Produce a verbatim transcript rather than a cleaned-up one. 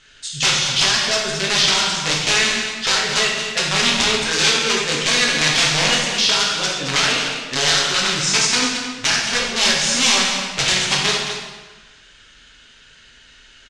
Just jack up as many shots as they can, try to hit as many points as early as they can, and then keep missing shots left and right, and outrunning the system. That's what we have seen against the Bulls.